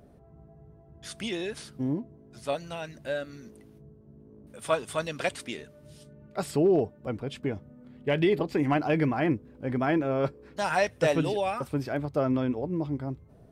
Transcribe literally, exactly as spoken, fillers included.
Spiels, hm? sondern ähm, von, von dem Brettspiel. Ach so, beim Brettspiel. Ja, nee, trotzdem, ich meine allgemein. Allgemein, äh, Na, halt der dass, man Lore. Sich, dass man sich einfach da einen neuen Orden machen kann.